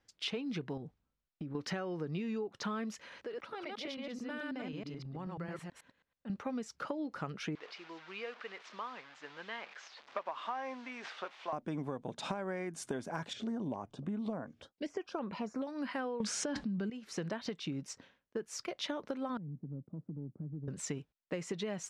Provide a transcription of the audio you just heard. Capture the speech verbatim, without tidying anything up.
changeable. He will tell the New York Times that climate change is man-made in one breath, and promise coal country that he will reopen its mines in the next. But behind these flip-flopping verbal tirades, there's actually a lot to be learned. Mister Trump has long held certain beliefs and attitudes that sketch out the lines of a possible presidency. They suggest